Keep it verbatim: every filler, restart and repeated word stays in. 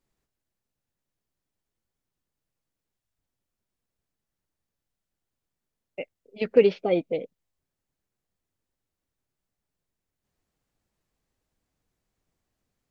え、ゆっくりしたいって。